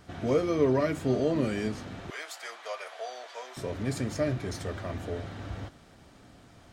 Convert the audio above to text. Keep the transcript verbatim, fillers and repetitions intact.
Whoever the rightful owner is, we've still got a whole host of missing scientists to account for.